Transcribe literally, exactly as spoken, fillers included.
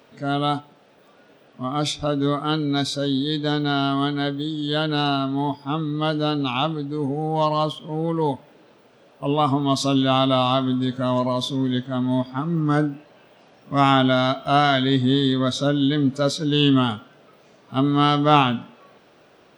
له وأشهد أن سيدنا ونبينا محمدًا عبده ورسوله. اللهم صل على عبدك ورسولك محمد وعلى آله وسلم تسليما. أما بعد،